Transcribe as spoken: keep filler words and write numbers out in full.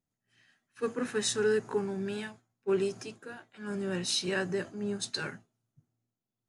Fue profesor de Economía Política en la Universidad de Münster.